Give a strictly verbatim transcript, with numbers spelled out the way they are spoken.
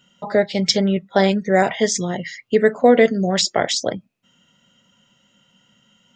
Walker continued playing throughout his life; he recorded more sparsely.